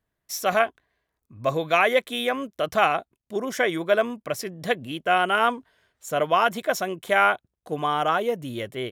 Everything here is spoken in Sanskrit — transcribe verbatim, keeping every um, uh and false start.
सः बहुगायकीयं तथा पुरुषयुगलं प्रसिद्धगीतानां सर्वाधिकसङ्ख्या कुमाराय दीयते।